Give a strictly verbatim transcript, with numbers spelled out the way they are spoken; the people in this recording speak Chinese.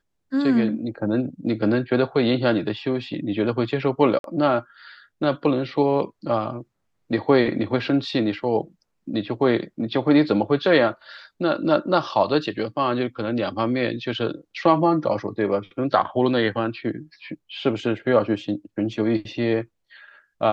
这个嗯，你可能你可能觉得会影响你的休息，你觉得会接受不了，那那不能说啊、你会你会生气，你说我你就会你就会你怎么会这样？那那那好的解决方案就是可能两方面就是双方着手，对吧？可能打呼噜那一方去去是不是需要去寻寻求一些